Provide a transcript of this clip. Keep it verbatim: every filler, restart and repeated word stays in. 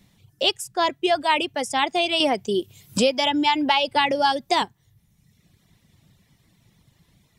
એક સ્કોર્પિયો ગાડી પસાર થઈ રહી હતી, જે દરમિયાન બાઇક આડું આવતા